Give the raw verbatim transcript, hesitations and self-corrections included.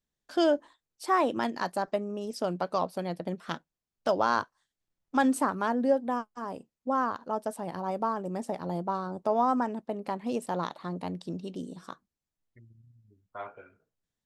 คือใช่มันอาจจะเป็นมีส่วนประกอบส่วนใหญ่จะเป็นผักแต่ว่ามันสามารถเลือกได้ว่าเราจะใส่อะไรบ้างหรือไม่ใส่อะไรบ้างแต่ว่ามันเป็นการให้อิสระทางการกินที่ดีค่ะอืมครับผม